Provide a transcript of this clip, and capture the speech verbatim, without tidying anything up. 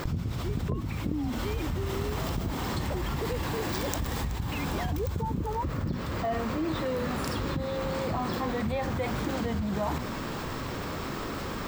Euh, oui, je suis en train de lire Delphine de Vigan.